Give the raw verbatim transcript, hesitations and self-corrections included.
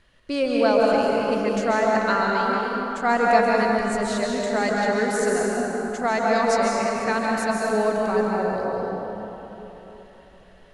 Being wealthy, he had tried the army, tried a government position, tried Jerusalem, tried yachting, and found himself bored by them all.